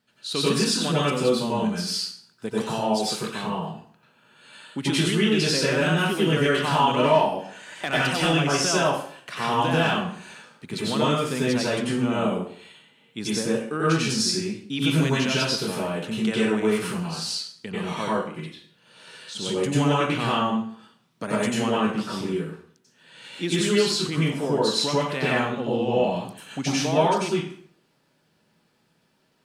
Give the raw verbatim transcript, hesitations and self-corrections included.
So, so this is one of those moments that calls for calm, which is really to say that I'm not feeling very calm at all, and I'm telling myself, calm down, because one of the things I do know is that urgency, even when justified, can get away from us in a heartbeat. So I do want to be calm, but I do want to be clear. Israel's Supreme Court struck down a law which largely